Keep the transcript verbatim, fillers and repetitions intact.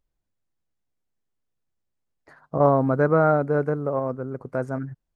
اه، ما ده بقى، ده ده اللي اه ده اللي كنت عايز اعمله.